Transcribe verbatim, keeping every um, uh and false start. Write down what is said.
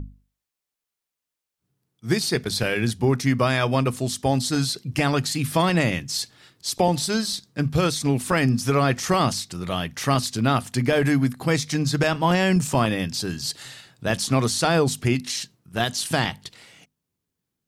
This episode is brought to you by our wonderful sponsors, Galaxy Finance. Sponsors and personal friends that I trust, that I trust enough to go to with questions about my own finances. That's not a sales pitch, that's fact.